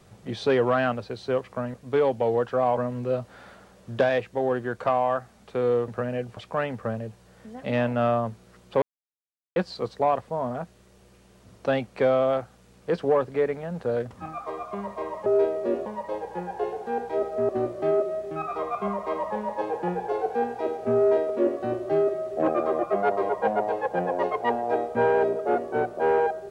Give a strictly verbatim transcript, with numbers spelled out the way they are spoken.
you see around us at silkscreen billboards are all from the dashboard of your car to printed, screen printed. And uh, so it's, it's a lot of fun. I think uh, it's worth getting into.